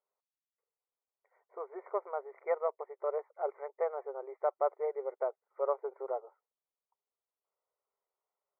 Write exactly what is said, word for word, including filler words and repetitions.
Sus discos más de izquierda opositores al Frente Nacionalista Patria y Libertad fueron censurados.